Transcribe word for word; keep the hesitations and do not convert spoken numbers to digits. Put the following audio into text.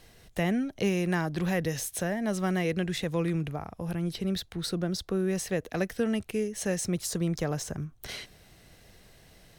Ten i na druhé desce, nazvané jednoduše Volume dva, ohraničeným způsobem spojuje svět elektroniky se smyčcovým tělesem.